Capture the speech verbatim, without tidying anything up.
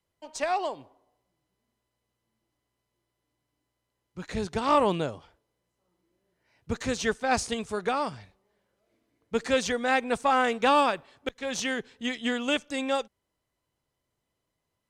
Don't tell them. Because God will know. Because you're fasting for God. Because you're magnifying God. Because you're, you, you're lifting up